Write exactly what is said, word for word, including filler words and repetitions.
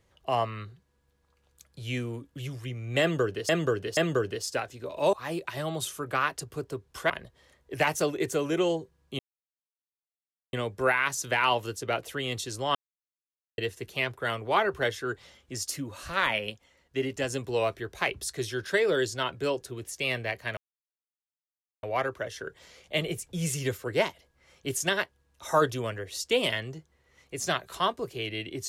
um, you you remember this, remember this, remember this stuff. You go, oh, I, I almost forgot to put the prep on. That's a, it's a little, you know, brass valve that's about three inches long. That if the campground water pressure is too high, that it doesn't blow up your pipes, because your trailer is not built to withstand that kind of water pressure. And it's easy to forget. It's not hard to understand. It's not complicated. It's